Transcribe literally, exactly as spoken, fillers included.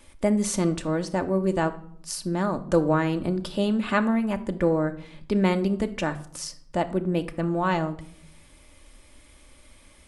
Then the centaurs that were without smelled the wine and came hammering at the door, demanding the draughts that would make them wild.